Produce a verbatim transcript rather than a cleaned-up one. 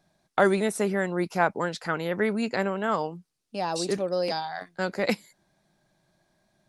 Are we going to sit here and recap Orange County every week? I don't know. Yeah, we Should... totally are. Okay.